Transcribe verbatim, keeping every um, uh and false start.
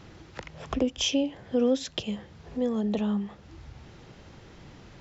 включи русские мелодрамы